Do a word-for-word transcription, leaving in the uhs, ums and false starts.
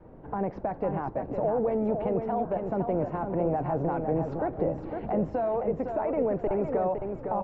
unexpected happens, or when you can tell that something is happening that has not been scripted. And so it's exciting when things go,